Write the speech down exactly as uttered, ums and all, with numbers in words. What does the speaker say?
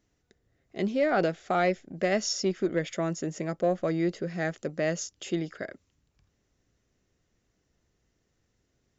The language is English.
and here are the five best seafood restaurants in Singapore for you to have the best Chilli Crab.